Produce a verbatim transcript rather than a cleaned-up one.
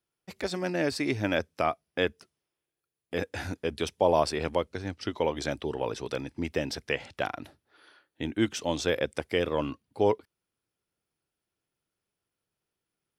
Ehkä se menee siihen, että, että, että jos palaa siihen vaikka siihen psykologiseen turvallisuuteen, että miten se tehdään, niin yksi on se, että kerron,